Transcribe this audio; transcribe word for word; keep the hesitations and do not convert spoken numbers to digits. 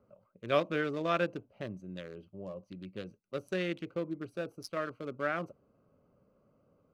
You know, there's a lot of depends in there as well too, because let's say Jacoby Brissett's the starter for the Browns.